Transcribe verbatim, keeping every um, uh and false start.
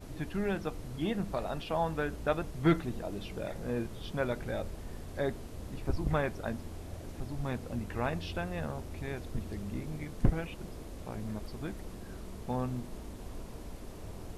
Tutorials auf jeden Fall anschauen, weil da wird wirklich alles schwer, äh, schnell erklärt. Äh, ich versuche mal jetzt eins, versuche mal jetzt an die Grindstange. Okay, jetzt bin ich dagegen gecrashed. Jetzt fahre ich mal zurück und